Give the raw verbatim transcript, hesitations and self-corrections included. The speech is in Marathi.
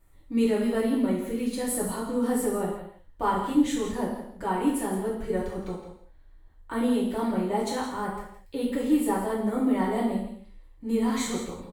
मी रविवारी मैफिलीच्या सभागृहाजवळ पार्किंग शोधत गाडी चालवत फिरत होतो आणि एका मैलाच्या आत एकही जागा न मिळाल्याने निराश होतो.